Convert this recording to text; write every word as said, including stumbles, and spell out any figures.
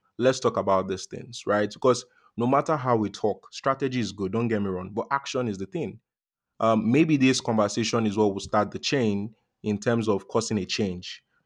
let's talk about these things, right? Because no matter how we talk, strategy is good, don't get me wrong, but action is the thing. Um, maybe this conversation is what will start the chain in terms of causing a change.